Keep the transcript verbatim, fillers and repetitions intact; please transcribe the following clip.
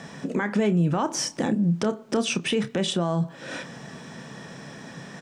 Maar ik weet niet wat. Nou, dat, dat is op zich best wel